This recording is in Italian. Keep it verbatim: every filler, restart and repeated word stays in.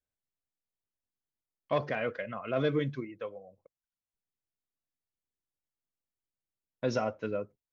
Ok, ok, no, l'avevo intuito comunque. Esatto, esatto.